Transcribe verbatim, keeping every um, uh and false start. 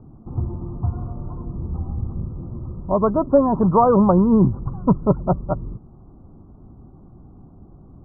Well, it's a good thing I can drive on my knees.